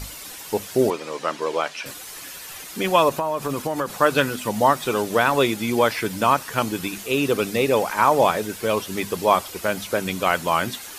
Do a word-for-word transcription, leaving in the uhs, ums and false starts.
before the November election. Meanwhile, the fallout from the former president's remarks at a rally, the U S should not come to the aid of a NATO ally that fails to meet the bloc's defense spending guidelines.